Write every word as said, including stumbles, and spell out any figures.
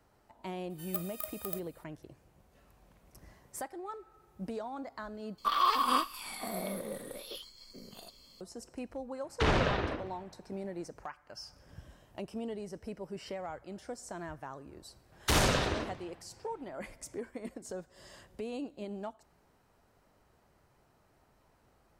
and you make people really cranky. Second one, beyond our need closest people, we also want to belong to communities of practice and communities of people who share our interests and our values. We had the extraordinary experience of being in Knox